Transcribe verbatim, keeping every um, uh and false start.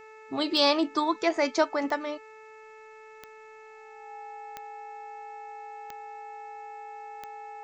Muy bien, ¿y tú qué has hecho? Cuéntame.